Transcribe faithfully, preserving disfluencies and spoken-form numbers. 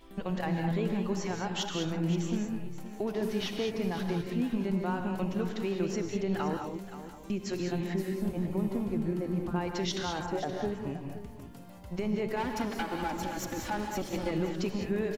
und einen Regenguss herabströmen ließen, oder sie spähte nach den fliegenden Wagen und Luftvelocipeden aus, die zu ihren Füßen in buntem Gewühle die breite Straße erfüllten. Denn der Garten Aromatas befand sich in der luftigen Höhe